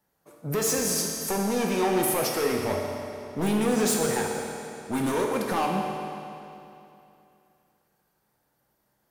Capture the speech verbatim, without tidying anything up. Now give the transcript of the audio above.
This is, for me, the only frustrating part. We knew this would happen. We knew it would come.